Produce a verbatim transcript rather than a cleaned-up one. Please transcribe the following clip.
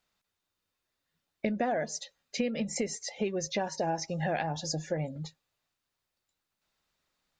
Embarrassed, Tim insists he was just asking her out as a friend.